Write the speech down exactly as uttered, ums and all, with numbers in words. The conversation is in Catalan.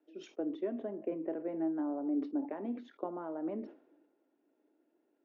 Suspensions en què intervenen elements mecànics com a elements